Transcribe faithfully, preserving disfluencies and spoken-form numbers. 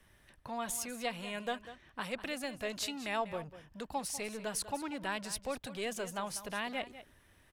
Com a Silvia Renda, a representante em Melbourne do Conselho das Comunidades Portuguesas na Austrália